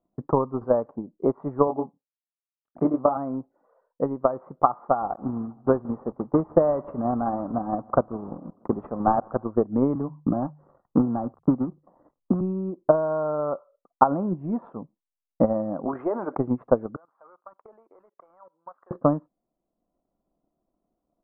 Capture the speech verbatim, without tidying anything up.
de todos é que esse jogo ele vai, ele vai se passar em dois mil e setenta e sete, né, na, na época do que eles chamam na época do vermelho, né, em Night City. E uh, além disso, é, o gênero que a gente está jogando, Cyberpunk, ele, ele tem algumas questões